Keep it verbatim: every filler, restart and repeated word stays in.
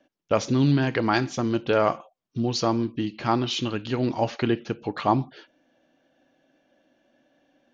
Das nunmehr gemeinsam mit der mosambikanischen Regierung aufgelegte Programm